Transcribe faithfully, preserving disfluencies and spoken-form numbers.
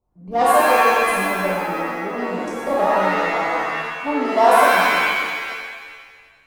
ಅಭ್ಯಾಸ